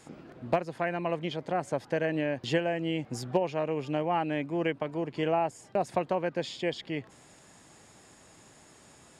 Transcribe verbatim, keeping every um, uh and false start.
Bardzo fajna, malownicza trasa w terenie zieleni, zboża różne, łany, góry, pagórki, las, asfaltowe też ścieżki.